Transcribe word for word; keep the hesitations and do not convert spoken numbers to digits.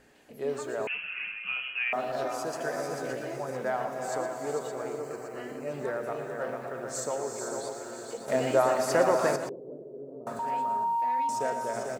Israel. As Sister Amy pointed out so beautifully in there about praying for the soldiers, and uh, several things said that.